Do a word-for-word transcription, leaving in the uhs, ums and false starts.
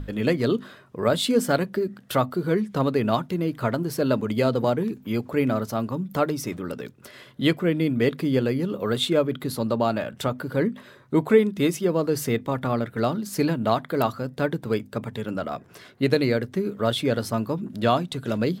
இந்நிலையில் ரஷ்ய சரக்கு ட்ரக்குகள் தமது நாட்டினை கடந்து செல்ல முடியாதவாறு யுக்ரைன் அரசாங்கம் தடை செய்துள்ளது. யுக்ரைனின் மேற்கு எல்லையில் ரஷ்யாவிற்கு சொந்தமான ட்ரக்குகள் உக்ரைன் தேசியவாத செயற்பாட்டாளர்களால் சில நாட்களாக தடுத்து வைக்கப்பட்டிருந்தன. இதனையடுத்து ரஷ்ய அரசாங்கம் ஞாயிற்றுக்கிழமை